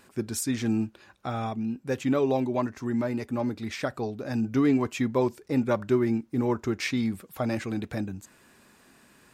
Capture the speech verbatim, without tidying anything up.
the decision um, that you no longer wanted to remain economically shackled and doing what you both ended up doing in order to achieve financial independence?